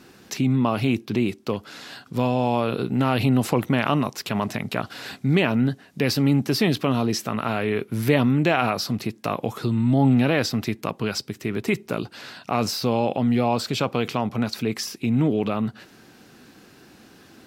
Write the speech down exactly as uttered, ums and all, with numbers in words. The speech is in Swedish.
timmar hit och dit och vad, när hinner folk med annat kan man tänka. Men det som inte syns på den här listan är ju vem det är som tittar och hur många det är som tittar på respektive titel. Alltså om jag ska köpa reklam på Netflix i Norden